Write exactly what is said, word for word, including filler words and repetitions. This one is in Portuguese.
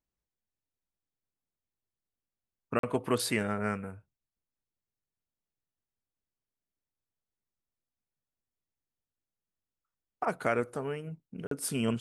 Franco-prussiana. Ah, cara, eu também, assim, eu não